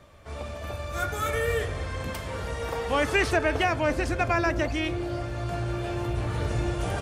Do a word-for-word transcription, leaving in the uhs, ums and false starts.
Βοηθήστε παιδιά, βοηθήστε τα μπαλάκια εκεί.